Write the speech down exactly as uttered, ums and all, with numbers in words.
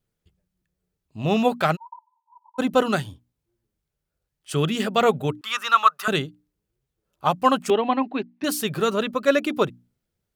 ମୁଁ ମୋ କାନ କରିପାରୁ ନାହିଁ! ଚୋରି ହେବାର ଗୋଟିଏ ଦିନ ମଧ୍ୟରେ ଆପଣ ଚୋରମାନଙ୍କୁ ଏତେ ଶୀଘ୍ର ଧରିପକାଇଲେ କିପରି?